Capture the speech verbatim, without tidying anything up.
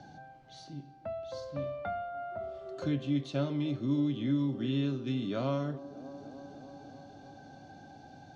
sleep, sleep. Could you tell me who you really are?